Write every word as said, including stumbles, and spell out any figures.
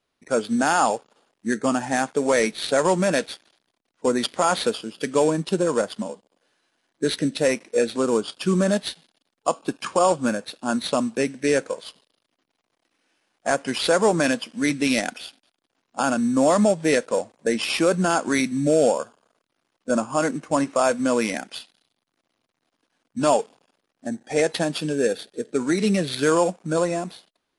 because now you're going to have to wait several minutes for these processors to go into their rest mode. This can take as little as two minutes up to twelve minutes on some big vehicles. After several minutes, read the amps. On a normal vehicle, they should not read more than one hundred twenty-five milliamps. Note, and pay attention to this, if the reading is zero milliamps,